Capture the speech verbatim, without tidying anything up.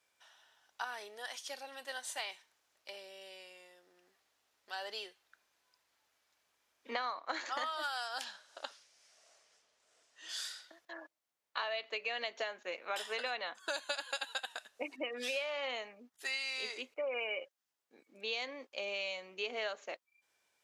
Ay, no, es que realmente no sé. Eh, Madrid. No. Oh. A ver, te queda una chance. Barcelona. Bien. Sí. Hiciste bien en diez de doce.